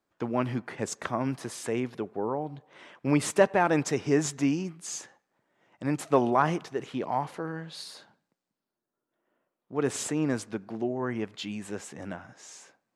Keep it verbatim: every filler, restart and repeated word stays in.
the one who has come to save the world, when we step out into his deeds and into the light that he offers, what is seen as the glory of Jesus in us.